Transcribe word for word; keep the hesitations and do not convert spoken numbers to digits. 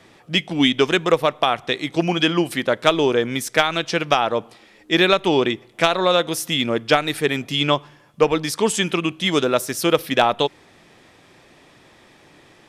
di cui dovrebbero far parte i comuni dell'Ufita, Calore, Miscano e Cervaro. I relatori, Carola D'Agostino e Gianni Ferentino, dopo il discorso introduttivo dell'assessore affidato,